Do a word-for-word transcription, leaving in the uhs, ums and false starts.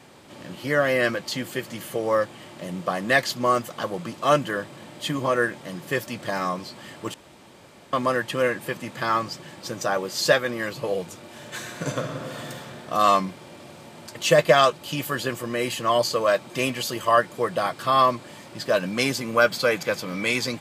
And here I am at two fifty-four, and by next month I will be under two hundred fifty pounds, which I'm under two hundred fifty pounds since I was seven years old. um, check out Kiefer's information also at dangerously hardcore dot com. He's got an amazing website. He's got some amazing